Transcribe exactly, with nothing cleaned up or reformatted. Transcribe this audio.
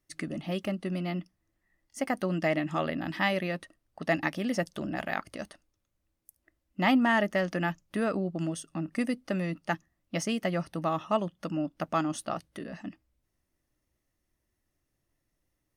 kyvyn heikentyminen sekä tunteiden hallinnan häiriöt, kuten äkilliset tunnereaktiot. Näin määriteltynä työuupumus on kyvyttömyyttä ja siitä johtuvaa haluttomuutta panostaa työhön.